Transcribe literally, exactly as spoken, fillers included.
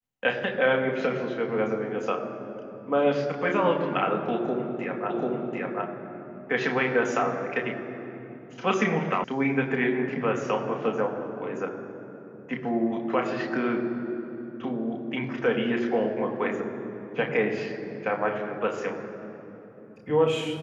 A minha versão em filosofia por acaso é bem engraçado. Mas depois ela do nada colocou um tema, colocou um tema que eu achei bem engraçado, né? Que é tipo, se fosse imortal, tu ainda terias motivação para fazer alguma coisa? Tipo, tu achas que tu te importarias com alguma coisa? Já queres, já vais viver para sempre? Eu acho.